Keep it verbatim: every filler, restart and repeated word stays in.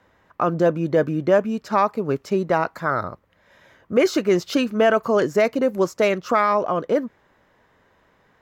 on w w w dot talking with t dot com. Michigan's chief medical executive will stand trial on in-